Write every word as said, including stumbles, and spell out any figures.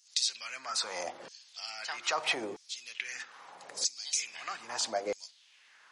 ဒီဇင်ဘာထဲမှာဆိုရင်အာဒီကြောက်ဖြူဂျင်းတဲ့တွဲစီမံကိန်းပေါ့နော်ဒီနေ့စီမံကိန်း